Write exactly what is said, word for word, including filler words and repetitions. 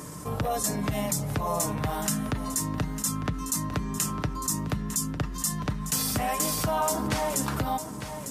Wasn't meant for mine. Now you're gone, now you're gone.